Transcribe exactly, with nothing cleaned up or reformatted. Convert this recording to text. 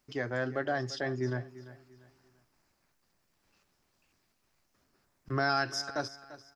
किया था Albert Einstein जी ने। मैं आर्ट्स का